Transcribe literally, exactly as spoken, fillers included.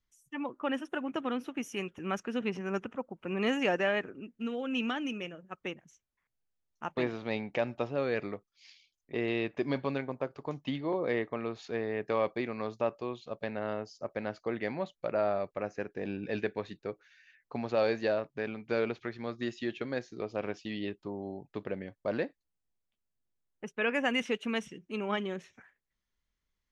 Emo- Con esas preguntas fueron suficientes, más que suficientes, no te preocupes, no hay necesidad de haber, no hubo ni más ni menos, apenas, Pues apenas. me encanta saberlo. Eh, te- me pondré en contacto contigo, eh, con los, eh, te voy a pedir unos datos apenas, apenas colguemos para, para hacerte el, el depósito. Como sabes, ya de, lo- de los próximos dieciocho meses vas a recibir tu, tu premio, ¿vale? Espero que sean dieciocho meses y no años.